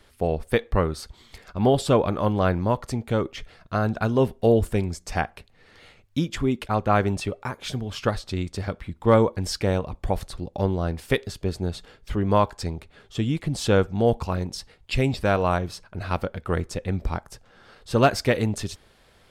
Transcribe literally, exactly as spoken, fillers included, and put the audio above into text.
for FitPros. I'm also an online marketing coach, and I love all things tech. Each week, I'll dive into actionable strategy to help you grow and scale a profitable online fitness business through marketing so you can serve more clients, change their lives, and have a greater impact. So let's get into it.